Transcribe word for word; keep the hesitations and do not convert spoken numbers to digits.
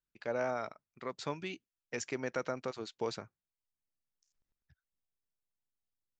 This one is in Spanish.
cara a Rob Zombie es que meta tanto a su esposa.